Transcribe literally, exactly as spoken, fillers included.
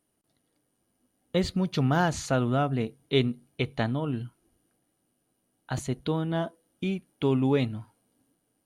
Es mucho más saludable en etanol, acetona y tolueno.